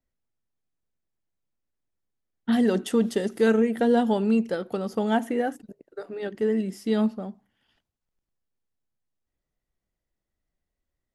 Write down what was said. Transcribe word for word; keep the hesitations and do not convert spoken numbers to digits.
Ay, los chuches, qué ricas las gomitas. Cuando son ácidas, Dios mío, qué delicioso.